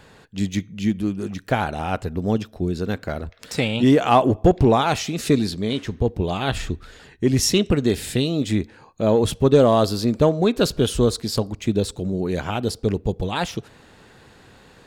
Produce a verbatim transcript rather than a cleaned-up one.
de, de, de, de, de caráter, de um monte de coisa, né, cara? Sim. E a, o populacho, infelizmente, o populacho, ele sempre defende uh, os poderosos. Então, muitas pessoas que são tidas como erradas pelo populacho